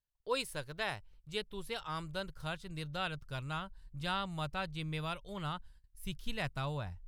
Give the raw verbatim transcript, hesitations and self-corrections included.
होई सकदा ऐ जे तुसें आमदन-खर्च निर्धारत करना जां मता ज़िम्मेवार होना सिक्खी लैता होऐ।